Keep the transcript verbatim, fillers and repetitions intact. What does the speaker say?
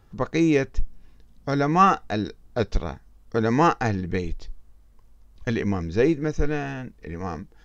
بقية علماء الأترة، علماء أهل البيت، الإمام زيد مثلا، الإمام